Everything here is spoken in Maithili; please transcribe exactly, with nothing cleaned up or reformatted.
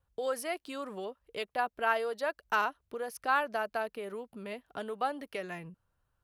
ओजे क्यूर्वो एकटा प्रायोजक आ पुरस्कार दाता के रूपमे अनुबन्ध कयलनि।